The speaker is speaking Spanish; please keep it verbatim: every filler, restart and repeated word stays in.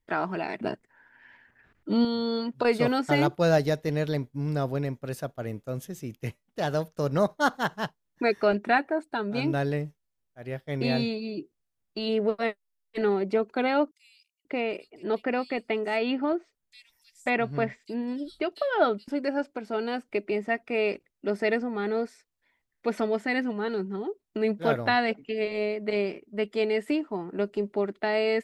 trabajo, la verdad. Mm, pues Pues yo no sé, ojalá pueda ya tener la em- una buena empresa para entonces y te, te adopto, ¿no? me contratas también. Ándale, estaría genial. Y, y bueno, yo creo que no creo que tenga hijos, pero Ujú. pues mm, yo puedo, soy de esas personas que piensa que los seres humanos, pues somos seres humanos, ¿no? No Claro, importa de qué, de, de quién es hijo, lo que importa es